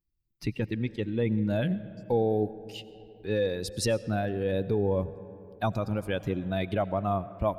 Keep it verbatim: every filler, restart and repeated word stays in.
tycker att det är mycket lögner och eh, speciellt när då, jag antar att hon refererar till när grabbarna pratar